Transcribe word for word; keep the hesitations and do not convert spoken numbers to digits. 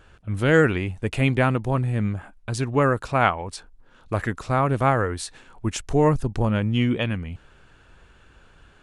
And verily there came down upon him as it were a cloud, like a cloud of arrows, which poureth upon a new enemy.